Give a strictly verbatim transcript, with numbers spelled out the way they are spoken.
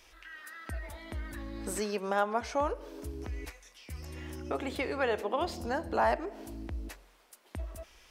Sieben haben wir schon. Wirklich hier über der Brust, ne, bleiben.